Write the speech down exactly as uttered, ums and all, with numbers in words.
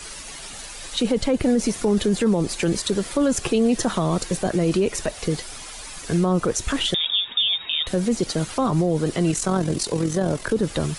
She had taken Missus Thornton's remonstrance to the full as keenly to heart as that lady expected, and Margaret's passion her visitor far more than any silence or reserve could have done.